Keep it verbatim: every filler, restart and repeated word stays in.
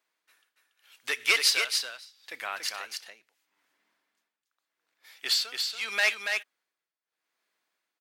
that gets, that gets us, us to God's, to God's table. table. As soon as you make, you make